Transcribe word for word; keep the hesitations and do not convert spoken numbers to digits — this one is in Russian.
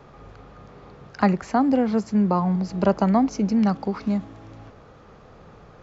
александра розенбаум с братаном сидим на кухне